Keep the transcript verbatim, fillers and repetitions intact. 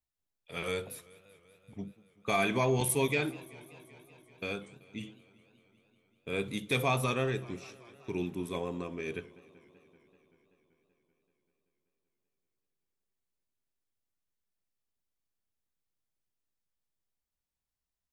Evet. Bu galiba Volkswagen, evet, ilk, evet, ilk defa zarar etmiş kurulduğu zamandan beri.